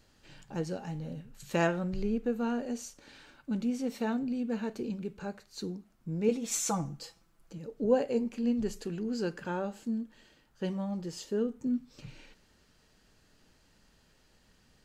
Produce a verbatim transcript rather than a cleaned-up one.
Also eine Fernliebe war es, und diese Fernliebe hatte ihn gepackt zu Melisande, der Urenkelin des Toulouser Grafen Raymond der Vierte.